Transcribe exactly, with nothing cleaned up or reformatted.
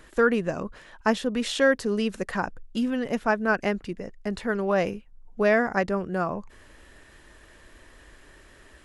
Thirty, though, I shall be sure to leave the cup, even if I've not emptied it, and turn away. Where, I don't know.